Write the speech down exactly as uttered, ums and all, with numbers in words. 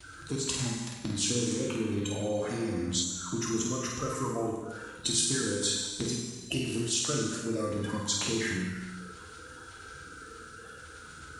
This can sincerely regulate all hands, which was much preferable to spirits, as it gave them strength without intoxication.